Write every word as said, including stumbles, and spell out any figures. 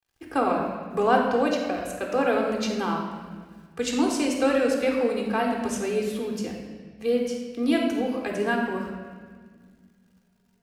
Была точка, с которой он начинал. Почему все истории успеха уникальны по своей сути? Ведь нет двух одинаковых